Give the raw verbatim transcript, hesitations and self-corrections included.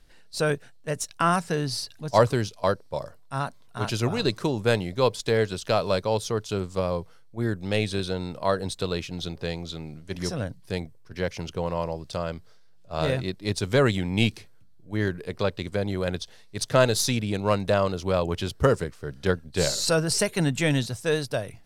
So that's Arthur's... What's Arthur's it? Art Bar. Art, Art Which is a bar. really cool venue. You go upstairs, it's got like all sorts of uh, weird mazes and art installations and things and video Excellent. thing projections going on all the time. Uh, yeah. it, it's a very unique, weird, eclectic venue, and it's it's kind of seedy and run down as well, which is perfect for Dirk Der. So the second of June is a Thursday.